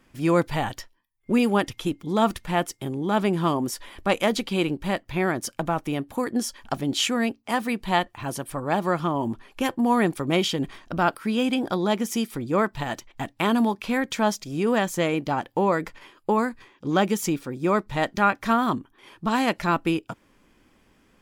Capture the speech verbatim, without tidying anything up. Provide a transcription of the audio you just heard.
your pet. We want to keep loved pets in loving homes by educating pet parents about the importance of ensuring every pet has a forever home. Get more information about creating a legacy for your pet at animal care trust u s a dot org or legacy for your pet dot com. Buy a copy of